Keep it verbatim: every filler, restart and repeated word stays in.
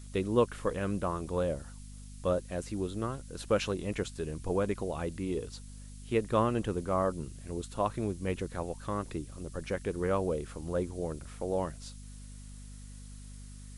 They looked for M. Danglars, but as he was not especially interested in poetical ideas, he had gone into the garden and was talking with Major Cavalcanti on the projected railway from Leghorn to Florence.